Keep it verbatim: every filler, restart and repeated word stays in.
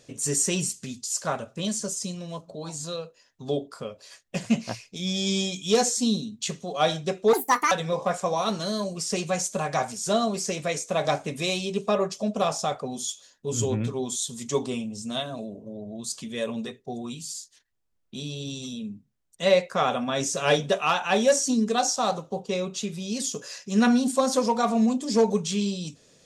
dezesseis bits, cara, pensa assim numa coisa louca. E, e assim, tipo, aí depois meu pai falou, ah, não, isso aí vai estragar a visão, isso aí vai estragar a T V, e ele parou de comprar, saca, os, os uhum. outros videogames, né, os, os que vieram depois. E... É, cara, mas aí, aí assim, engraçado, porque eu tive isso, e na minha infância eu jogava muito jogo de